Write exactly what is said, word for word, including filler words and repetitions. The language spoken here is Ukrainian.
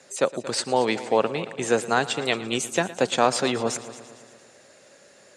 у письмовій формі із зазначенням місця та часу його